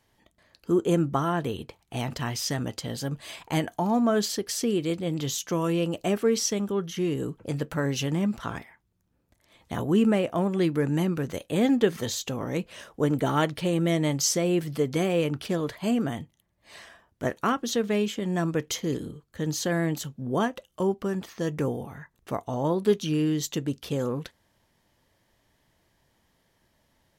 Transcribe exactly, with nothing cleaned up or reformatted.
who embodied anti-Semitism and almost succeeded in destroying every single Jew in the Persian Empire. Now, we may only remember the end of the story when God came in and saved the day and killed Haman, but observation number two concerns what opened the door for all the Jews to be killed.